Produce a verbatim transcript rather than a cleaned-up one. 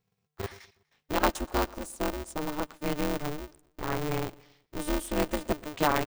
Ya çok haklısın, sana hak veriyorum. Yani uzun süredir de bu gerginlik